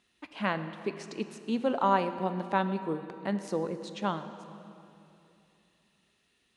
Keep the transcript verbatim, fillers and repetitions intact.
Black Hand fixed its evil eye upon the family group and saw its chance.